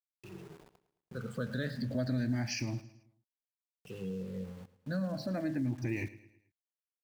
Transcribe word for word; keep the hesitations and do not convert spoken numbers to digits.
Creo que fue el tres y cuatro de mayo. Eh, no, solamente me gustaría ir.